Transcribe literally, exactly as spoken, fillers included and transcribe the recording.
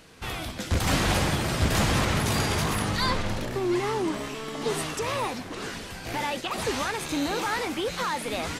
Oh no, he's dead. But I guess you want us to move on and be positive.